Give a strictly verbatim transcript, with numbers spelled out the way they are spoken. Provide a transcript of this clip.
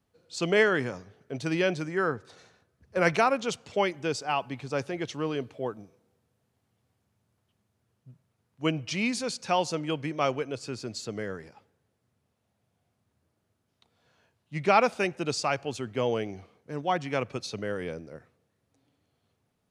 Samaria and to the ends of the earth. And I got to just point this out because I think it's really important. When Jesus tells them, you'll be my witnesses in Samaria, you got to think the disciples are going, man, why'd you got to put Samaria in there?